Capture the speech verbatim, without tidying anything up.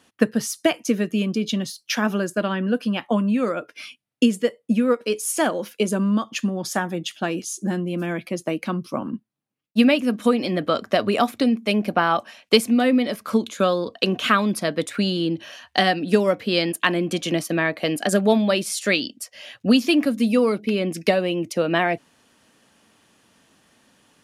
the perspective of the Indigenous travellers that I'm looking at on Europe is that Europe itself is a much more savage place than the Americas they come from. You make the point in the book that we often think about this moment of cultural encounter between um, Europeans and Indigenous Americans as a one-way street. We think of the Europeans going to America.